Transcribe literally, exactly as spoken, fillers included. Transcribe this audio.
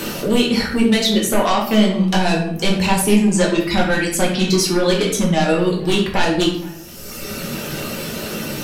we we've mentioned it so often um, in past seasons that we've covered. It's like you just really get to know week by week